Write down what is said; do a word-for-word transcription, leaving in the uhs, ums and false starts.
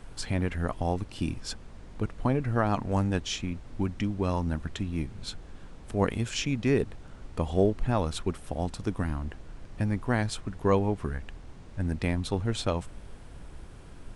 handed her all the keys, but pointed her out one that she would do well never to use, for if she did, the whole palace would fall to the ground, and the grass would grow over it, and the damsel herself